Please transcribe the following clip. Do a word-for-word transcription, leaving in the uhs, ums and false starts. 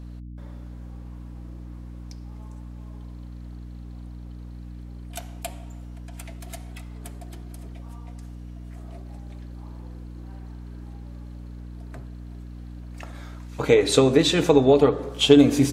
Okay, so this is for the water chilling system.